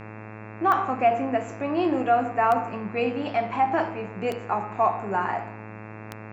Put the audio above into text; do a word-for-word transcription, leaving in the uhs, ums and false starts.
Not forgetting the springy noodles doused in gravy and peppered with bits of pork lard.